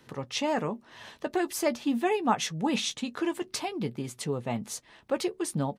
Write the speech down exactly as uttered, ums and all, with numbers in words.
Brocero, the Pope said he very much wished he could have attended these two events, but it was not